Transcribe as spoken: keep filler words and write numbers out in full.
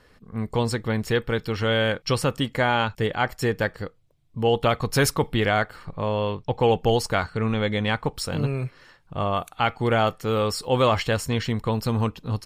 konsekvencie, pretože čo sa týka tej akcie, tak bolo to ako cez kopírák uh, okolo Poľska, Groenewegen Jakobsen. Mm. Uh, akurát uh, s oveľa šťastnejším koncom, ho, ho,